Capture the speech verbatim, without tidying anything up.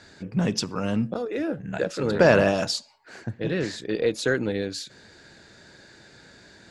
Knights of Ren. Oh yeah, Knights definitely. It's badass. It is. It, it certainly is.